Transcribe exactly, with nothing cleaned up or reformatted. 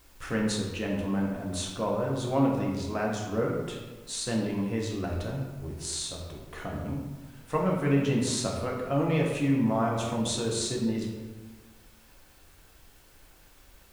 prince of gentlemen and scholars, one of these lads wrote, sending his letter with subtle cunning from a village in Suffolk, only a few miles from Sir Sidney's